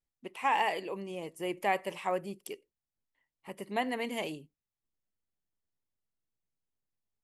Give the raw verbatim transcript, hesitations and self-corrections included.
بتحقق الأمنيات زي بتاعة الحواديت كده، هتتمنى منها ايه؟